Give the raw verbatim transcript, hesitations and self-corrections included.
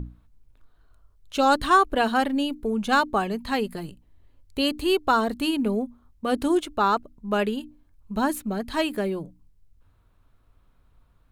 ચોથા પ્રહરની પૂજા પણ થઈ ગઈ, તેથી પારધીનું બધું જ પાપ બળી ભસ્મ થઈ ગયું.